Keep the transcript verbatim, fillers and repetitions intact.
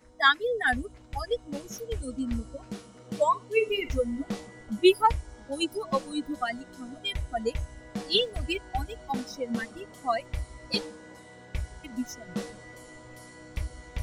তামিলনাড়ুর অনেক মৌসুমী নদীর মতো কংক্রিটের জন্য বৃহৎ বৈধ অবৈধ বালি খননের ফলে এই নদীর অনেক অংশের মাটি ক্ষয় বিষয়।